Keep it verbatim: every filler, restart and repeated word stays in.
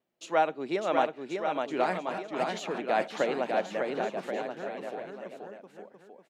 Radical healing. I'm like, dude, I, dude, I just heard a guy pray like I've never, like I've never, like I've never before.